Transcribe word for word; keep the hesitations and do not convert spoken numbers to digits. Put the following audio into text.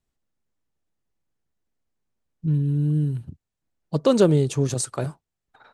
음, 어떤 점이 좋으셨을까요?